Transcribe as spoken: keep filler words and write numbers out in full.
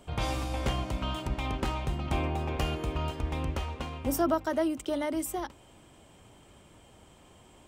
Musobaqada yutganlar esa